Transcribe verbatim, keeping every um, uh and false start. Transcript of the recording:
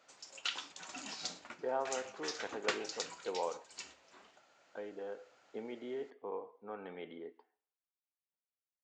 There were two categories of awards, either immediate or non-immediate.